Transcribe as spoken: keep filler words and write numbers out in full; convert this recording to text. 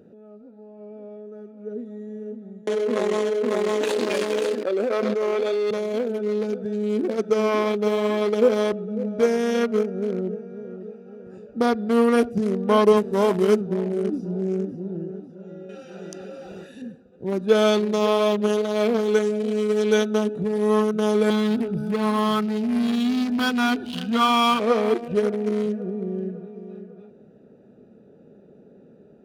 الحمد لله الذي هدانا لهذا ممنونة مرقبة وجعلنا من أهله لنكون للإحسان من الشاكرين